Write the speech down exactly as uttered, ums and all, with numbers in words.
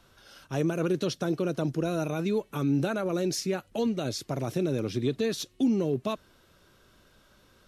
Aimar Bretos tanca una temporada de ràdio amb Dana València, Ondes per la cena de los idiotes, un nou pub